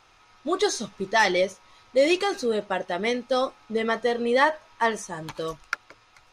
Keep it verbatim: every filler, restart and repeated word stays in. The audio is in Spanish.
Muchos hospitales dedican su departamento de maternidad al santo.